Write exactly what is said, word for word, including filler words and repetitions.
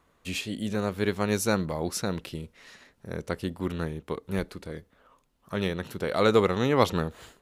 Dzisiaj idę na wyrywanie zęba, ósemki. E, takiej górnej, po... nie tutaj. A nie, jednak tutaj, ale dobra, no nieważne.